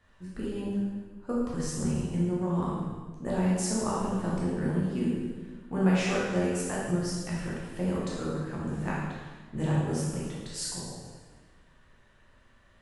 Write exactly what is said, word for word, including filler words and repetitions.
of being hopelessly in the wrong that I had so often felt in early youth when my short legs' utmost effort failed to overcome the fact that I was late to school.